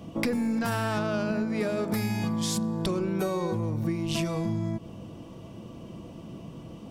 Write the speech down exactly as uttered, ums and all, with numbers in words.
que nadie ha visto lo vi yo.